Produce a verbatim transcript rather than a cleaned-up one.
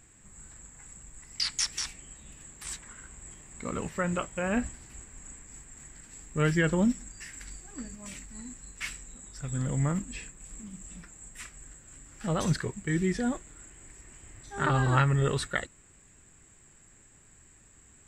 Got a little friend up there. Where's the other one? Oh, there's one up there. It's having a little munch. Oh, that one's got boobies out. Ah. Oh, I'm having a little scratch.